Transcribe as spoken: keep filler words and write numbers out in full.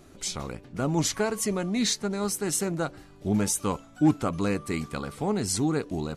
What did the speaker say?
Pšale, da muškarcima ništa ne ostaje sem da umjesto u tablete i telefone zure u